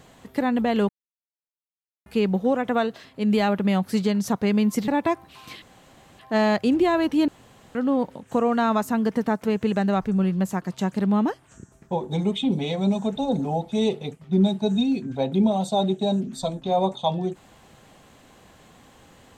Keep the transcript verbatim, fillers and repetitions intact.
කරන්න බෑ ලෝකයේ බොහෝ රටවල් ඉන්දියාවට මේ ඔක්සිජන් සපයමින් සිටින රටක්. ඉන්දියාවේ තියෙන කොරෝනා වසංගත තත්ත්වය පිළිබඳව අපි මුලින්ම සාකච්ඡා කරමුම. ඔව් දිනුක්ෂි මේ වෙනකොට ලෝකයේ එක් දිනකදී වැඩිම ආසාදිතයන් සංඛ්‍යාවක් හමු